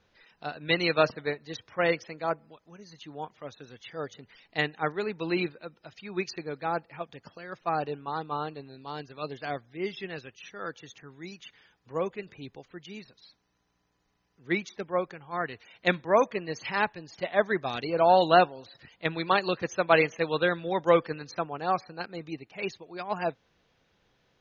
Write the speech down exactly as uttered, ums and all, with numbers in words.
Uh, many of us have just prayed, saying, God, what, what is it you want for us as a church? And and I really believe a, a few weeks ago, God helped to clarify it in my mind and in the minds of others. Our vision as a church is to reach broken people for Jesus. Reach the brokenhearted. And brokenness happens to everybody at all levels. And we might look at somebody and say, well, they're more broken than someone else. And that may be the case, but we all have